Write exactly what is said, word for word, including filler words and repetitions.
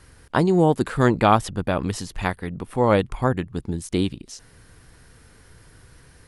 I knew all the current gossip about Missus Packard before I had parted with Miss Davies.